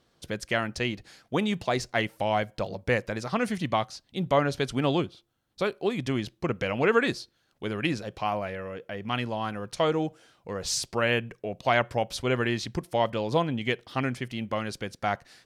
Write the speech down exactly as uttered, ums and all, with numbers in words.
bets guaranteed when you place a five dollar bet. That is one hundred fifty bucks in bonus bets, win or lose. So all you do is put a bet on whatever it is, whether it is a parlay or a money line or a total or a spread or player props, whatever it is. You put five dollars on and you get one hundred fifty in bonus bets back